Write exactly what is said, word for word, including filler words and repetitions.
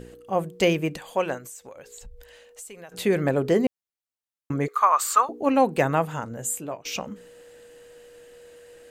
av David Hollandsworth. Signaturmelodin är Mykaso och loggan av Hannes Larsson.